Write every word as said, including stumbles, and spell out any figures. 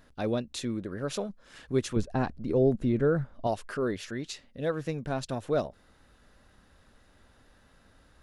I went to the rehearsal, which was at the Old Theatre off Curry Street, and everything passed off well.